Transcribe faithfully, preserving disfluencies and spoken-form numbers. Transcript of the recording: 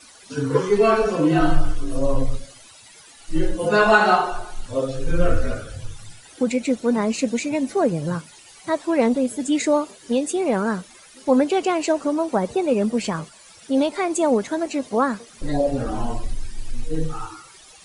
这个习惯是怎么样？哦，你我白话的，哦，是这样的。不知制服男是不是认错人了？他突然对司机说：“年轻人啊，我们这站收坑蒙拐骗的人不少，你没看见我穿的制服啊？”